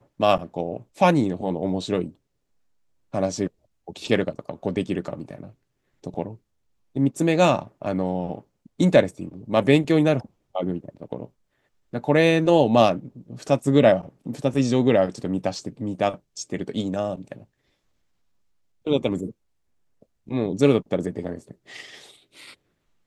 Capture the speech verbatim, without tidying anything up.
まあ、こう、ファニーの方の面白い話を聞けるかとか、こうできるかみたいなところ。で、三つ目が、あの、インタレスティング。まあ、勉強になる方みたいなところ。でこれの、まあ、二つぐらいは、二つ以上ぐらいはちょっと満たして、満たしてるといいな、みたいな。それだったらゼロ、もうゼロだったら絶対ダメですね。